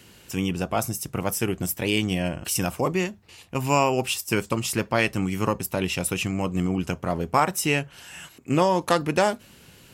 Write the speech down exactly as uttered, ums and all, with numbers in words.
небезопасности провоцирует настроение ксенофобии в обществе, в том числе поэтому в Европе стали сейчас очень модными ультраправые партии. Но как бы да,